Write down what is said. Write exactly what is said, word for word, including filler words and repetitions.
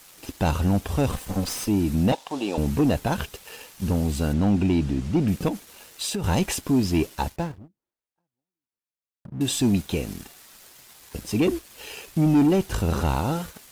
par l'empereur français Napoléon Bonaparte dans un anglais de débutant sera exposé à Paris de ce week-end. Once again, une lettre rare